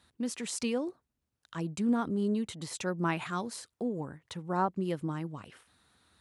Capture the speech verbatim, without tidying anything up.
Mister Steele, I do not mean you to disturb my house or to rob me of my wife.